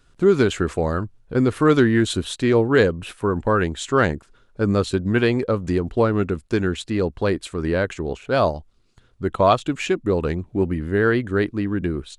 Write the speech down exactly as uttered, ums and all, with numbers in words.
Through this reform, and the further use of steel ribs for imparting strength, and thus admitting of the employment of thinner steel plates for the actual shell, the cost of shipbuilding will be very greatly reduced.